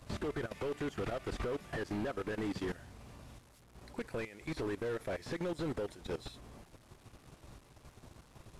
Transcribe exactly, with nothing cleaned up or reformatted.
Scoping out voltage without the scope has never been easier. Quickly and easily verify signals and voltages.